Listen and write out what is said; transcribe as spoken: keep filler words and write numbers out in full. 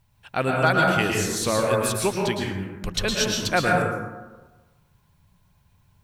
and in many cases are instructing potential tenor